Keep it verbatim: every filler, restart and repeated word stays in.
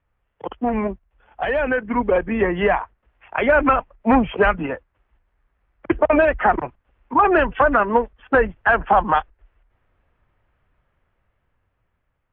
aya na duru ba bi ye ya aya na munhia de people na ka no man mfa na no say emfa ma